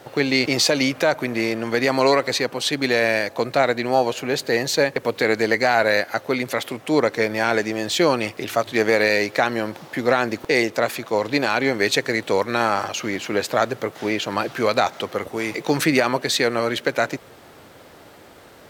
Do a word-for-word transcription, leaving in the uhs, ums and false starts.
quelli in salita, quindi non vediamo l'ora che sia possibile contare di nuovo sulle estense e poter delegare a quell'infrastruttura che ne ha le dimensioni, il fatto di avere i camion più grandi e il traffico ordinario invece che ritorna sui, sulle strade, per cui insomma è più adatto, per cui confidiamo che siano rispettati.